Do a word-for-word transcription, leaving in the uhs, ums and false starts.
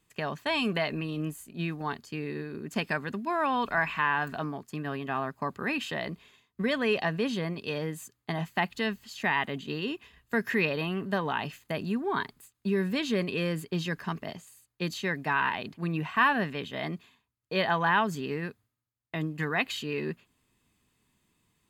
scale thing that means you want to take over the world or have a multi-million dollar corporation. Really, a vision is an effective strategy for creating the life that you want. Your vision is is your compass. It's your guide. When you have a vision, it allows you and directs you